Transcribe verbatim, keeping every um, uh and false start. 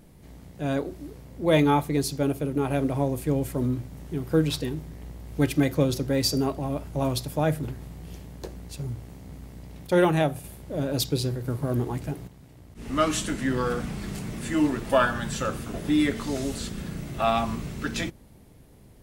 uh, weighing off against the benefit of not having to haul the fuel from, you know, Kyrgyzstan, which may close their base and not allow, allow us to fly from there. So, so we don't have a, a specific requirement like that. Most of your fuel requirements are for vehicles, um, particularly